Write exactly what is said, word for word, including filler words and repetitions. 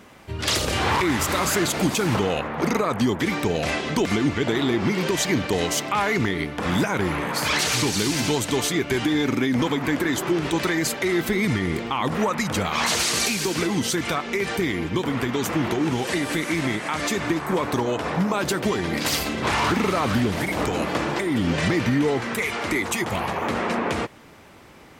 Estás escuchando Radio Grito, W G D L mil doscientos A M, Lares, W doscientos veintisiete D R noventa y tres punto tres F M, Aguadilla, y W Z E T noventa y dos punto uno F M H D cuatro, Mayagüez. Radio Grito, el medio que te lleva.